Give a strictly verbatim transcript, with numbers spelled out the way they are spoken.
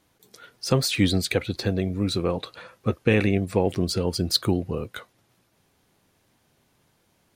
Some students kept attending Roosevelt, but barely involved themselves in schoolwork.